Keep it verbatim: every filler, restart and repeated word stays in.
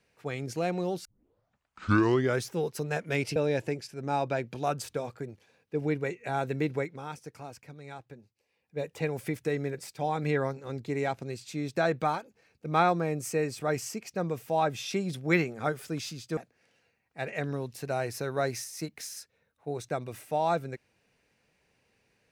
Queensland. We also Coolio's thoughts on that meeting earlier, thanks to the mailbag Bloodstock and the midweek, uh, the midweek masterclass coming up in about ten or fifteen minutes time here on, on Giddy Up on this Tuesday. But the mailman says race six, number five, She's Winning. Hopefully she's doing at Emerald today. So race six, horse number five, and the